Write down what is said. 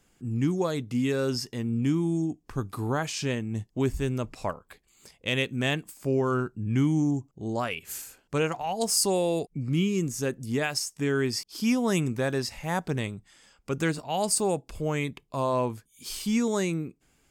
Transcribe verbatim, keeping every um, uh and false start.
new ideas and new progression within the park. And it meant for new life. But it also means that, yes, there is healing that is happening, but there's also a point of healing